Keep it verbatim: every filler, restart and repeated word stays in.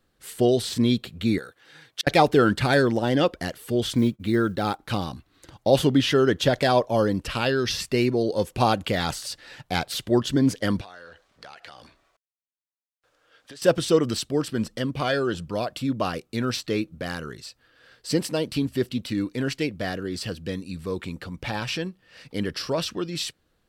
Full Sneak Gear. Check out their entire lineup at full sneak gear dot com. Also be sure to check out our entire stable of podcasts at sportsmans empire dot com. This episode of the Sportsman's Empire is brought to you by Interstate Batteries. Since nineteen fifty-two, Interstate Batteries has been evoking compassion and a trustworthy